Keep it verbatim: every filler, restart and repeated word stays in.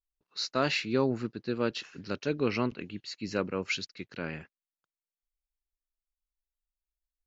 Staś jął wypytywać, dlaczego rząd egipski zabrał wszystkie kraje.